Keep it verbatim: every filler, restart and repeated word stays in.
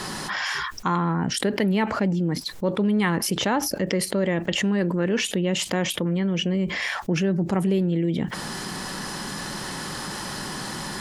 а что это необходимость. Вот у меня сейчас эта история, почему я говорю, что я считаю, что мне нужны уже в управлении люди.